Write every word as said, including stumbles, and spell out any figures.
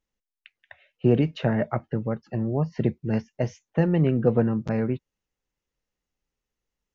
He retired afterwards and was replaced as Tasmanian Governor by Richard Pearse.